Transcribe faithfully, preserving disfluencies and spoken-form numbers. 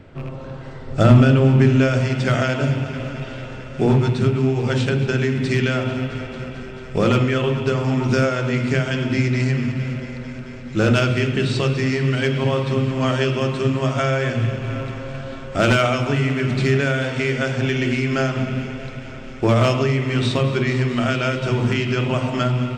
آمنوا بالله تعالى وابتلوا أشد الابتلاء ولم يردهم ذلك عن دينهم. لنا في قصتهم عبرة وعظة وآية على عظيم ابتلاء أهل الإيمان وعظيم صبرهم على توحيد الرحمن.